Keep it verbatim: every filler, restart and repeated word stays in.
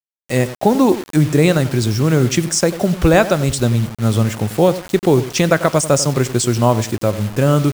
É, quando eu entrei na empresa júnior, eu tive que sair completamente da minha na zona de conforto, porque, pô, tinha da capacitação para as pessoas novas que estavam entrando,